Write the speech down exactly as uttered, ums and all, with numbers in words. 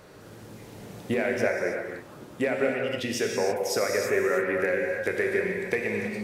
Yeah, exactly. Yeah, but I mean, you could just say both, so I guess they would argue that, that they can, they can